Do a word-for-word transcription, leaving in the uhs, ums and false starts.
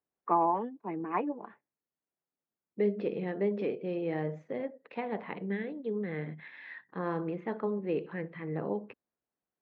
Có thoải mái không ạ? Bên chị hả? Bên chị thì ờ, sếp khá là thoải mái, nhưng mà ờ, miễn sao công việc hoàn thành là ok.